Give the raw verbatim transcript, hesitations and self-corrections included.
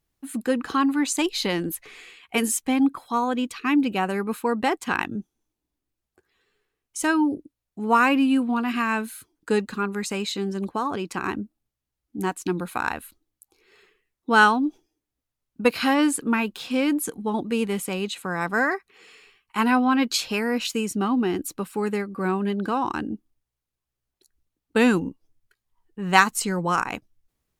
good conversations, and spend quality time together before bedtime. So why do you want to have good conversations and quality time? And that's number five. Well, because my kids won't be this age forever, and I want to cherish these moments before they're grown and gone. Boom. That's your why.